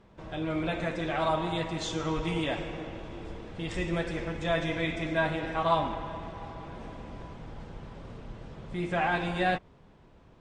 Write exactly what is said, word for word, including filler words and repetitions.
المملكة العربية السعودية في خدمة حجاج بيت الله الحرام في فعاليات